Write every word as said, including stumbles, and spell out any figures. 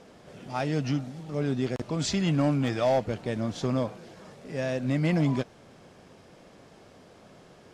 Ma io voglio dire, consigli non ne do perché non sono eh, nemmeno in grado